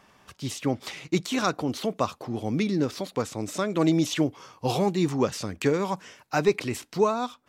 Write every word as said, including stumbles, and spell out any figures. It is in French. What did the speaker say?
et qui raconte son parcours en mille neuf cent soixante-cinq dans l'émission Rendez-vous à cinq heures avec l'espoir